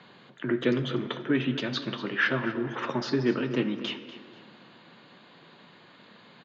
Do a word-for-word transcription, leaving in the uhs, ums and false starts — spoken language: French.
Le canon se montre peu efficace contre les chars lourds français et britanniques.